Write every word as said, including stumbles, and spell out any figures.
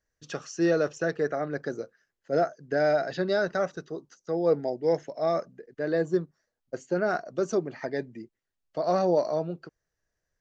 شخصية لابساها كانت عاملة كذا، فلأ ده عشان يعني تعرف تتو تتصوّر الموضوع فآه د ده لازم، بس أنا بازهق من الحاجات دي، فآه هو آه ممكن